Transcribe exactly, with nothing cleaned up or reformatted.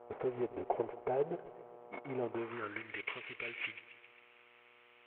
au podium de Kronstadt, où il en devient l'une des principales figures.